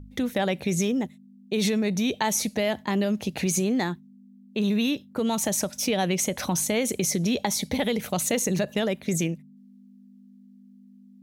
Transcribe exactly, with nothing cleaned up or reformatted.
tout faire la cuisine. Et je me dis, ah super, un homme qui cuisine. Et lui commence à sortir avec cette Française et se dit, ah super, elle est française, elle va faire la cuisine.